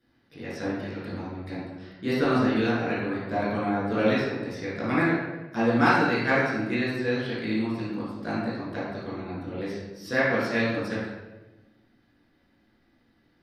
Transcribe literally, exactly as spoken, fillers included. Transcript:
que ya saben qué es lo que más me encanta. Y esto nos ayuda a reconectar con la naturaleza, de cierta manera. Además de dejar de sentir estrés, requerimos en constante contacto con la naturaleza, sea cual sea el concepto.